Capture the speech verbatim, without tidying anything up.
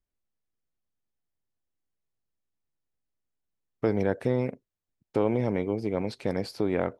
Pues mira que todos mis amigos, digamos que han estudiado